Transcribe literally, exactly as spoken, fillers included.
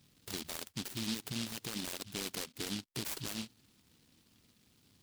privaten Kliniken hat der Marburger Bund bislang